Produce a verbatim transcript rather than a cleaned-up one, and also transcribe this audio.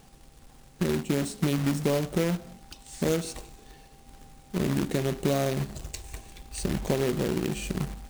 we'll just make this darker first, and you can apply some color variation.